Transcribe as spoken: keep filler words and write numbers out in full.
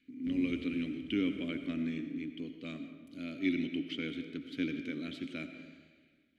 on löytänyt jonkun työpaikan, niin, niin tuota, ää, ilmoituksen ja sitten selvitellään sitä